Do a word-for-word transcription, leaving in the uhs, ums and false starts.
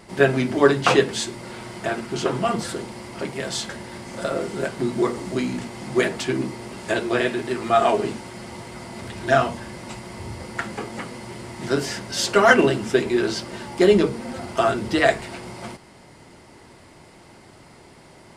Then we boarded ships, and it was a month, I guess, uh, that we were, we went to and landed in Maui. Now, the startling thing is getting a, on deck